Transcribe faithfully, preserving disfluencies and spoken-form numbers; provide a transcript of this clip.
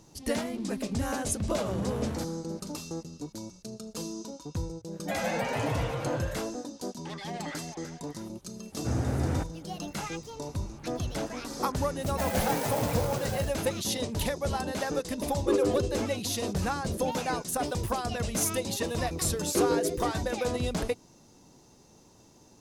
Dang recognizable. You getting crackin'? I'm running on a platform born of innovation. Carolina never conforming to what the nation. Non-forming outside the primary station. An exercise primarily in